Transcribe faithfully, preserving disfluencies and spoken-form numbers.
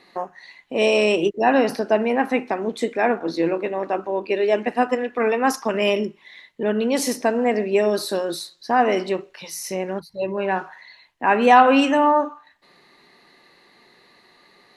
Eh, y claro, esto también afecta mucho y claro, pues yo lo que no tampoco quiero, ya empezar a tener problemas con él. Los niños están nerviosos, ¿sabes? Yo qué sé, no sé, mira, había oído